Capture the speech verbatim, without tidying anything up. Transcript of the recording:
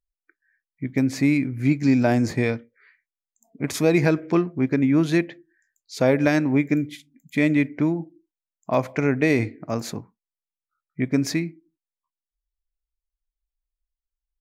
You can see wiggly lines here. It's very helpful. We can use it. Sideline, we can ch change it to after a day also. You can see